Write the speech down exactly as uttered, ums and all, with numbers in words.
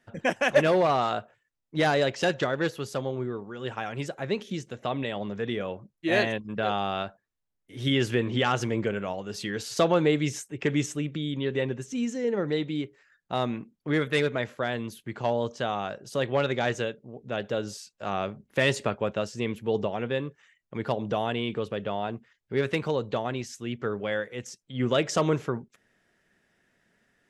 I know. Uh, yeah, like Seth Jarvis was someone we were really high on. He's, I think he's the thumbnail in the video. Yeah. And uh, he has been, he hasn't been good at all this year. So someone maybe it could be sleepy near the end of the season, or maybe um, we have a thing with my friends. We call it, uh, so like one of the guys that, that does uh, Fantasy Puck with us, his name is Will Donovan, and we call him Donnie. He goes by Don. We have a thing called a Donnie sleeper, where it's, you like someone for